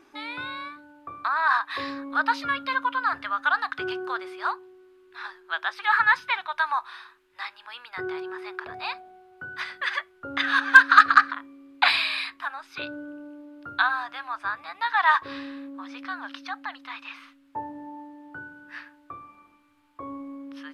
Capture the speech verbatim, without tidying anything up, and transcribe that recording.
ああ、私の言ってることなんてわからなくて結構ですよ。私が話してることも何にも意味なんてありませんからね。楽しい。ああ、でも残念ながらお時間が来ちゃったみたいです。